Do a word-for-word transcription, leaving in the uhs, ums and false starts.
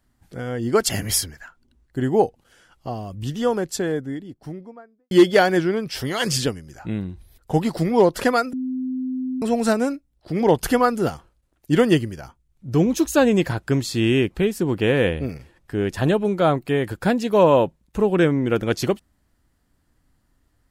어, 이거 재밌습니다. 그리고 어, 미디어 매체들이 궁금한 얘기 안 해주는 중요한 지점입니다. 음. 거기 국물 어떻게 만드... 방송사는 국물 어떻게 만드나 이런 얘기입니다. 농축산인이 가끔씩 페이스북에 음. 그 자녀분과 함께 극한직업 프로그램이라든가 직업